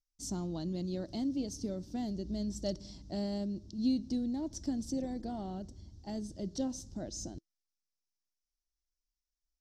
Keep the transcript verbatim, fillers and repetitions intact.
someone, when you're envious to your friend, it means that um, you do not consider God as a just person.